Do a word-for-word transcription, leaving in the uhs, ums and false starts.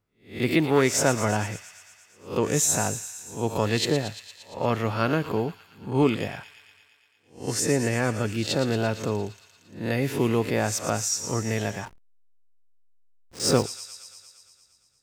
लेकिन वो एक साल बड़ा है, तो इस साल वो कॉलेज गया और रूहाना को भूल गया। उसे नया बगीचा मिला तो नए फूलों के आसपास उड़ने लगा। सो